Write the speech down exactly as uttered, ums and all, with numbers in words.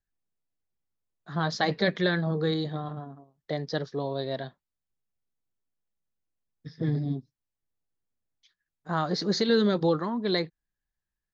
हाँ साइकिटर्न हो गई, हाँ हाँ हाँ, टेंसर फ्लो वगैरह। हम्म हम्म। हाँ इस इसीलिए तो मैं बोल रहा हूँ कि लाइक